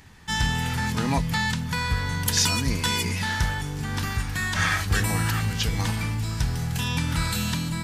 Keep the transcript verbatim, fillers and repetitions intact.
Bring them up. Sunny. Bring them up. I'm gonna check them out.